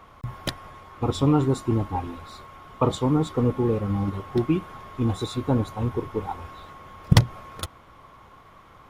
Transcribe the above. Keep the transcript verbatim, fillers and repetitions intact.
Persones destinatàries: persones que no toleren el decúbit i necessiten estar incorporades.